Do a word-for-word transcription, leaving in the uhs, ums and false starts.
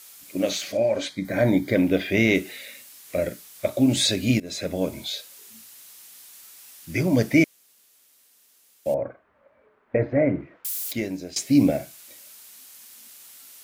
un esforç titànic que hem de fer per aconseguir de ser bons. Déu mateix és ell qui ens estima